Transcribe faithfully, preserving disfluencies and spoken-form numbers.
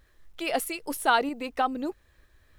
ਕੀ ਅਸੀਂ ਉਸਾਰੀ ਦੇ ਕੰਮ ਨੂੰ